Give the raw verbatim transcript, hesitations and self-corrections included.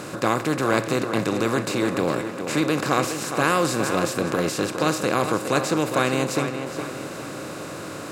Doctor directed and delivered to your door. Treatment costs thousands less than braces, plus they offer flexible financing